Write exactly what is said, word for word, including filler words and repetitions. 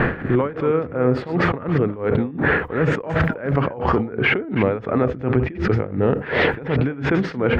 Leute äh, Songs von anderen Leuten. Und das ist oft einfach auch schön, mal das anders interpretiert zu hören. Ne? Das hat Little Sims zum Beispiel